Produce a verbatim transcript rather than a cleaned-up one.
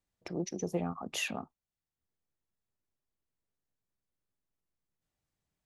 煮一煮就非常好吃了。